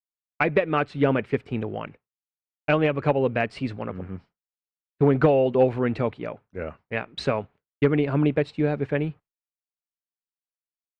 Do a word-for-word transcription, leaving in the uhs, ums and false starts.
I bet Matsuyama at fifteen to one. I only have a couple of bets. He's one of them. Mm-hmm. To win gold over in Tokyo. Yeah. Yeah. So, do you have any? How many bets do you have, if any?